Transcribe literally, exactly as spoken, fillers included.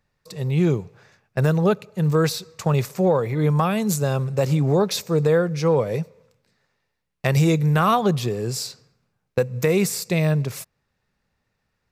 in you. And then look in verse twenty-four. He reminds them that he works for their joy, and he acknowledges that they stand